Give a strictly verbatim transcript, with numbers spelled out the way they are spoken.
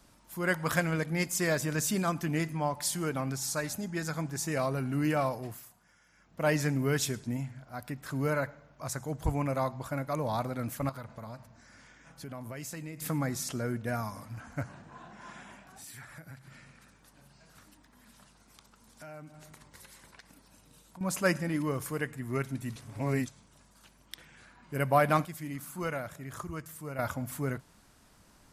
Voor ek begin wil ek net sê, as julle sien Antoinette maak so, dan is sy is nie besig om te sê halleluja of praise and worship nie. Ek het gehoor, ek, as ek opgewonde raak, begin ek al hoe harder en vinniger praat. So dan wys sy net vir my, slow down. um, kom ons sluit net die oë, voor ek die woord met die mooi. Here, baie dankie vir hierdie voorreg, hierdie groot voorreg om voor ek